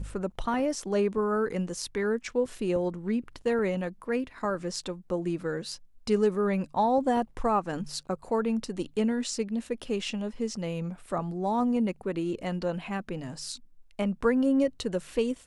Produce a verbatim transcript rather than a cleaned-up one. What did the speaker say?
for the pious laborer in the spiritual field reaped therein a great harvest of believers, delivering all that province according to the inner signification of his name from long iniquity and unhappiness, and bringing it to the faith